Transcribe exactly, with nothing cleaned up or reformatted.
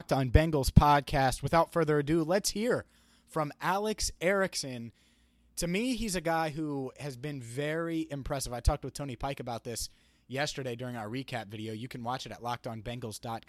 On Bengals podcast. Without further ado, let's hear from Alex Erickson. To me, he's a guy who has been very impressive. I talked with Tony Pike about this yesterday during our recap video. You can watch it at locked on bengals dot